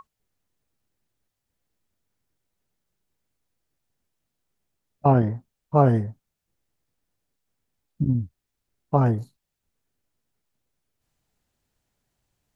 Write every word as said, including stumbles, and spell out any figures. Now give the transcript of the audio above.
はい。はい。うん。はい。